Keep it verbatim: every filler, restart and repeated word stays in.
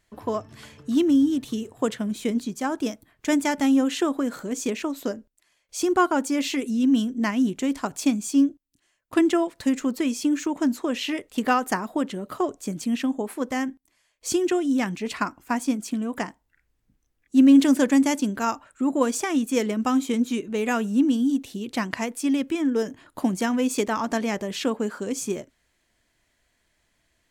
括移民议题或成选举焦点，专家担忧社会和谐受损。新报告揭示移民难以追讨欠薪。昆州推出最新纾困措施，提高杂货折扣，减轻生活负担。新州一养殖场发现禽流感。移民政策专家警告，如果下一届联邦选举围绕移民议题展开激烈辩论，恐将威胁到澳大利亚的社会和谐。